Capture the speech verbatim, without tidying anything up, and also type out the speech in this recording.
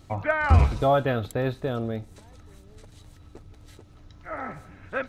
Oh, the guy downstairs down me.